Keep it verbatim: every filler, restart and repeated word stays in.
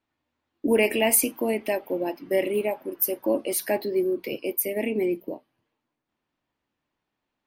Gure klasikoetako bat berrirakurtzeko eskatu digute, Etxeberri medikua.